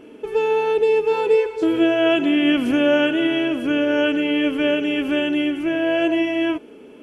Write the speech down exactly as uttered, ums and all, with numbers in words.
Veni, veni, veni, veni, veni, veni, veni, veni.